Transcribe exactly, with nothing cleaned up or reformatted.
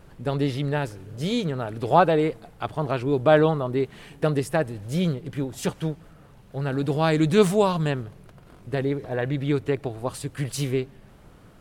dans des gymnases dignes, on a le droit d'aller apprendre à jouer au ballon dans des, dans des stades dignes. Et puis surtout, on a le droit et le devoir même d'aller à la bibliothèque pour pouvoir se cultiver,